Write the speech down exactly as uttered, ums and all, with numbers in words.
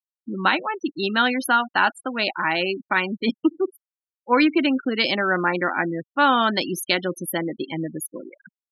You might want to email yourself. That's the way I find things. Or you could include it in a reminder on your phone that you schedule to send at the end of the school year.